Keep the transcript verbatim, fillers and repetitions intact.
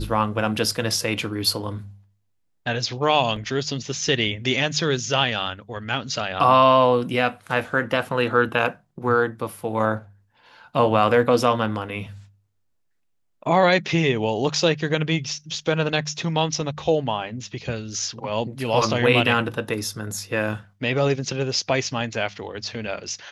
is wrong, but I'm just going to say Jerusalem. That is wrong. Jerusalem's the city. The answer is Zion or Mount Zion. Oh, yep. I've heard definitely heard that word before. Oh, well, there goes all my money. R I P. Well, it looks like you're going to be s- spending the next two months in the coal mines because, well, you lost all Going your way money. down to the basements. Yeah. Maybe I'll even consider the spice mines afterwards. Who knows?